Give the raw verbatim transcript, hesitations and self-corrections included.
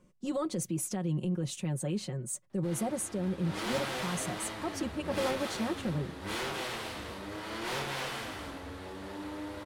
You won't just be studying English translations. The Rosetta Stone intuitive process helps you pick up a language naturally.